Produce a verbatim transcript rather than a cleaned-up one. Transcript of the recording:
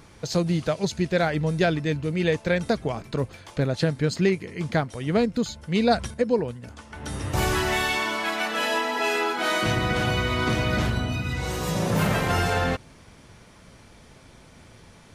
Saudita ospiterà i mondiali del duemilatrentaquattro. Per la Champions League in campo Juventus, Milan e Bologna.